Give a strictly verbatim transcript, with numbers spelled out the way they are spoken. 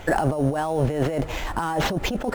of a well visit, uh, so people